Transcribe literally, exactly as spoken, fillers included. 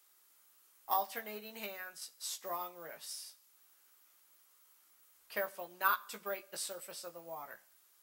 Alternating hands, strong wrists. Careful not to break the surface of the water.